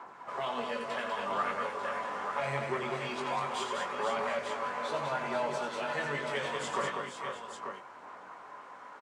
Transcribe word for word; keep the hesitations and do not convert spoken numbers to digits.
Probably have ten on the record. I have Ray Key's box scraper. I have somebody else's Henry Taylor scraper.